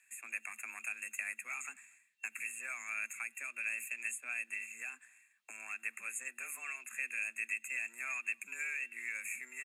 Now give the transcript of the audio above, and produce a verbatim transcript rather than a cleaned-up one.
départementale des territoires. Plusieurs tracteurs de la F N S E A et des J A ont déposé devant l'entrée de la D D T à Niort des pneus et du fumier